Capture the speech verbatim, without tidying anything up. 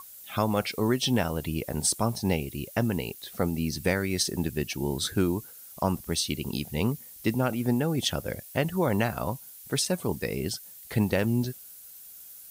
how much originality and spontaneity emanate from these various individuals who, on the preceding evening, did not even know each other, and who are now, for several days, condemned